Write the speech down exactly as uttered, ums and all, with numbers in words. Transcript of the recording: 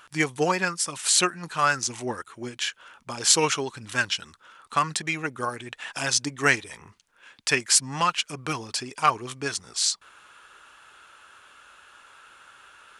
the avoidance of certain kinds of work which, by social convention, come to be regarded as degrading, takes much ability out of business.